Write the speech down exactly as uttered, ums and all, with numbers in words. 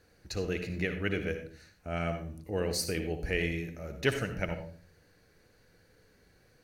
until they can get rid of it, um, or else they will pay a different penalty.